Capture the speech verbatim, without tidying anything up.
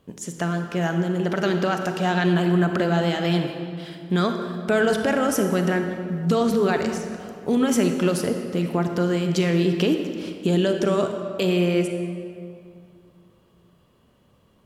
se estaban quedando en el departamento hasta que hagan alguna prueba de A D N, ¿no? Pero los perros se encuentran dos lugares. Uno es el closet del cuarto de Jerry y Kate, y el otro es